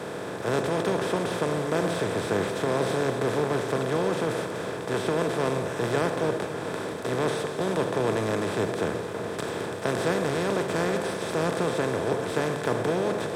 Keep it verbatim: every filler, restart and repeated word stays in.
En het wordt ook soms van mensen gezegd, zoals uh, bijvoorbeeld van Jozef, de zoon van Jacob, die was onderkoning in Egypte. En zijn heerlijkheid staat er, zijn, zijn kaboot